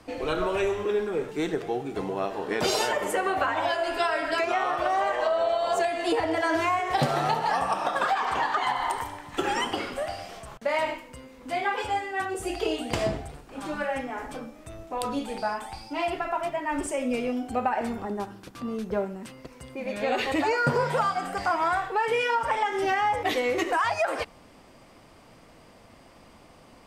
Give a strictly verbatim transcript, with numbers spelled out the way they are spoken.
Wala naman kayong ano eh. Kaya pogi ka mukha ko. Yan pa sa babae. Ni Carla. Kaya nga. Sortihan na lang yan. Be, dahil nakita na namin si Caleb. Itsura niya. Pogi, diba? Ngayon ipapakita namin sa inyo yung babae ng anak ni Jonah. Pipicture ko pa. Ayaw, bakit ko tanga? Mali, okay lang yan. Ayaw!